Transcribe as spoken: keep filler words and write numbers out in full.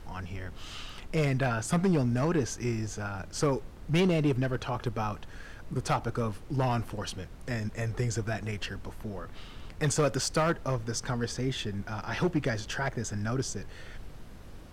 on here. And uh, something you'll notice is, uh, so me and Andy have never talked about the topic of law enforcement and, and things of that nature before. And so at the start of this conversation, uh, I hope you guys track this and notice it.